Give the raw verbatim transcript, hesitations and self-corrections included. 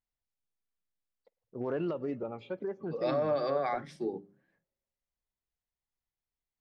غوريلا بيض، انا مش فاكر اسم الفيلم بس اه هو اه كان. عارفه.